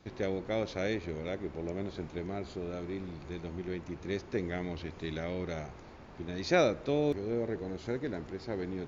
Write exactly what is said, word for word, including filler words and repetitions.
este, abocados a ello, ¿verdad? Que por lo menos entre marzo de abril del dos mil veintitrés tengamos este, la obra finalizada. Todo, yo debo reconocer que la empresa ha venido